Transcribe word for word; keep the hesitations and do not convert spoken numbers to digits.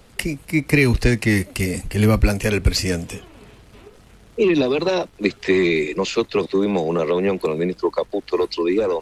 ¿Qué, qué cree usted que, que, que le va a plantear el presidente? Mire, la verdad, este, nosotros tuvimos una reunión con el ministro Caputo el otro día donde